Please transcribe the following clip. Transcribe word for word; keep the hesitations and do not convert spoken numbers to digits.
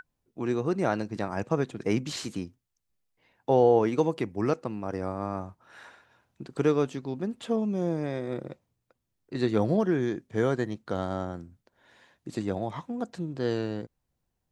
우리가 흔히 아는 그냥 알파벳 좀 에이 비 씨 디. 어, 이거밖에 몰랐단 말이야. 근데 그래가지고 맨 처음에 이제 영어를 배워야 되니까 이제 영어 학원 같은데